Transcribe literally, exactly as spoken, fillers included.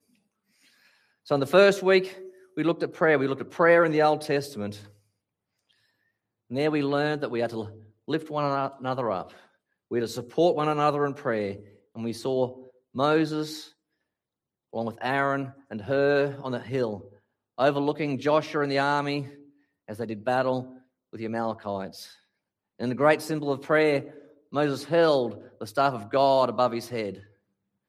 So in the first week, we looked at prayer. We looked at prayer in the Old Testament. And there we learned that we had to lift one another up. We had to support one another in prayer. And we saw Moses, along with Aaron and Hur on the hill, overlooking Joshua and the army as they did battle with the Amalekites. In the great symbol of prayer, Moses held the staff of God above his head.